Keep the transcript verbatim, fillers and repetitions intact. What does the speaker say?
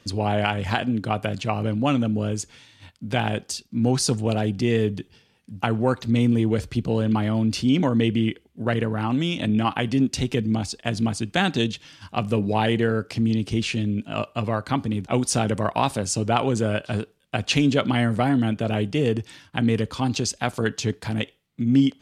is why I hadn't got that job. And one of them was that most of what I did, I worked mainly with people in my own team or maybe right around me, and not I didn't take as much, as much advantage of the wider communication uh, of our company outside of our office. So that was a, a, a change up my environment that I did. I made a conscious effort to kind of meet